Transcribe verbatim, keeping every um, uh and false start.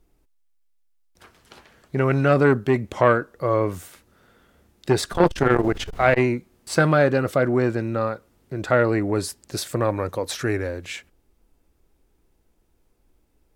You know, another big part of this culture, which I semi-identified with and not entirely, was this phenomenon called straight edge.